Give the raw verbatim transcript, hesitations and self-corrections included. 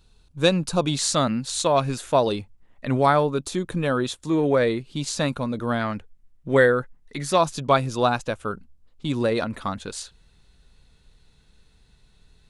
Then Tubby's son saw his folly, and while the two canaries flew away he sank on the ground, where, exhausted by his last effort, he lay unconscious.